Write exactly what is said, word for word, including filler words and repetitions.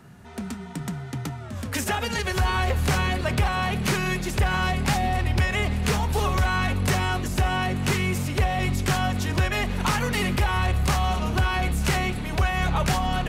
Cause I've been living life right like I could just die any minute. Going for a ride down the side, P C H, country limit. I don't need a guide, follow lights, take me where I want.